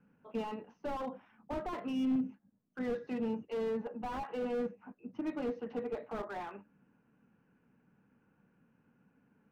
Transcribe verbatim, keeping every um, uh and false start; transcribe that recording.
And so what that means for your students is that is typically a certificate program.